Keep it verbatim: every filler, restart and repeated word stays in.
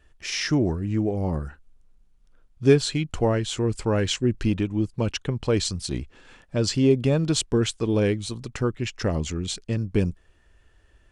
Sure you are." This he twice or thrice repeated with much complacency, as he again dispersed the legs of the Turkish trousers and bent